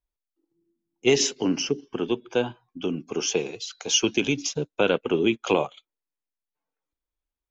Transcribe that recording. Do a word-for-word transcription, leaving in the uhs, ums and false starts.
És un subproducte d'un procés que s'utilitza per a produir clor.